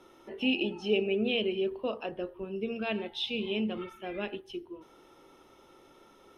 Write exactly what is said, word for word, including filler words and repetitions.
Ati “Igihe menyereye ko adakunda imbwa naciye ndamusaba ikigongwe.